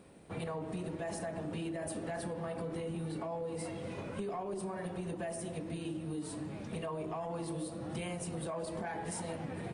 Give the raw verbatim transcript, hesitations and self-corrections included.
you know, be the best I can be. That's what that's what Michael did. He was always he always wanted to be the best he could be. He was, you know, he always was dancing. He was always practicing.